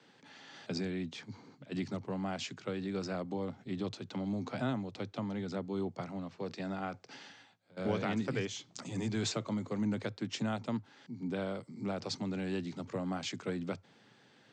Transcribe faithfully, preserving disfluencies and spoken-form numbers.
Ezért így egyik napról a másikra így igazából így ott hagytam a munkát. Nem ott hagytam, mert igazából jó pár hónap volt ilyen át. Volt átfedés? Ilyen, ilyen időszak, amikor mind a kettőt csináltam, de lehet azt mondani, hogy egyik napról a másikra így vett.